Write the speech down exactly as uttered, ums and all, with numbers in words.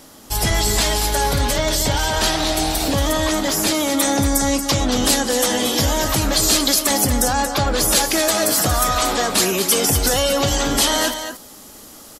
Display will never